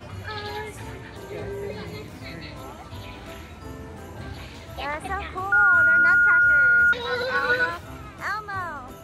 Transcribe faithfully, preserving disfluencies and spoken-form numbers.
They're so cool. They're nutcrackers. Elmo. Elmo.